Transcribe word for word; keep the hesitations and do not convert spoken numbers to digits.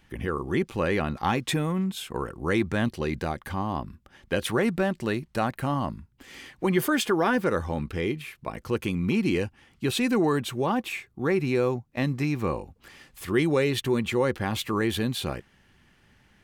You can hear a replay on iTunes or at ray bentley dot com. That's ray bentley dot com. When you first arrive at our homepage, by clicking Media, you'll see the words Watch, Radio, and Devo. Three ways to enjoy Pastor Ray's insight.